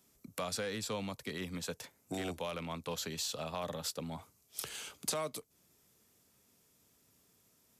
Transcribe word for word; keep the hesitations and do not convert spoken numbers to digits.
pääsee isommatkin ihmiset mm. kilpailemaan tosissaan ja harrastamaan. Mutta sä oot